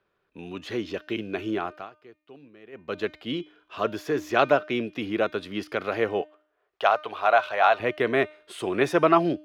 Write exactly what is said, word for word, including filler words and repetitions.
मुझे यकीन नहीं आता कि तुम मेरे बजट की हद से ज्यादा कीमती हीरा तजवीज़ कर रहे हो। क्या तुम्हारा ख्याल है कि मैं सोने से बना हूं?